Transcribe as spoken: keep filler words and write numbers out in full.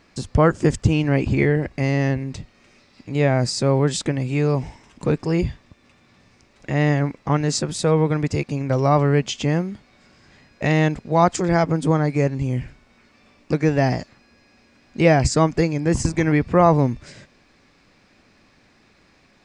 This is part fifteen right here, and yeah, so we're just gonna heal quickly. And on this episode, we're gonna be taking the Lava Ridge Gym, and watch what happens when I get in here. Look at that. Yeah, so I'm thinking this is gonna be a problem.